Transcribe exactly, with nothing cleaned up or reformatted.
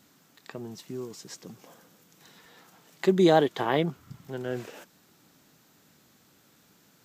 Cummins fuel system. Could be out of time, and I'm